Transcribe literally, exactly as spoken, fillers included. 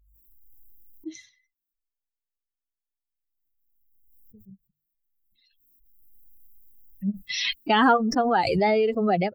Không, không phải đây, không phải đáp